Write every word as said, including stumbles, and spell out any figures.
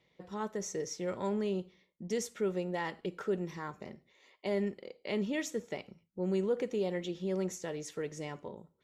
hypothesis, you're only disproving that it couldn't happen. And and here's the thing. When we look at the energy healing studies, for example,